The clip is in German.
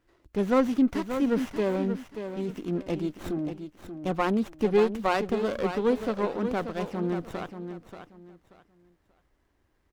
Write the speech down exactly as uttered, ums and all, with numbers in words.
Der soll sich im Taxi bestellen, rief ihm Eddie zu. Er war nicht gewillt, weitere, größere Unterbrechungen zu akzeptieren.